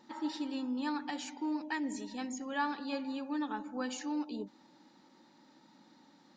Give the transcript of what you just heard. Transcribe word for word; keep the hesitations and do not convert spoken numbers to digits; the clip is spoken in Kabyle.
tikli-nni acku am zik am tura, yal yiwen ɣef wacu yewweḍ.